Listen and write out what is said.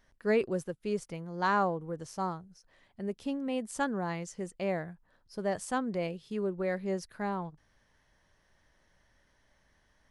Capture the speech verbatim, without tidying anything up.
Great was the feasting, loud were the songs, and the king made Sunrise his heir, so that some day he would wear his crown.